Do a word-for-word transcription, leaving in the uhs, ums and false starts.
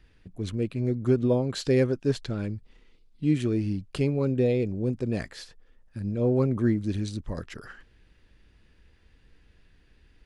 was making a good long stay of it this time. Usually he came one day and went the next, and no one grieved at his departure.